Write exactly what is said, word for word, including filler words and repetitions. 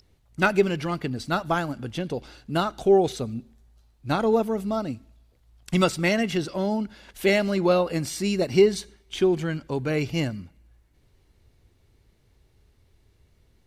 Not given to drunkenness, not violent, but gentle, not quarrelsome, not a lover of money. He must manage his own family well and see that his children obey him.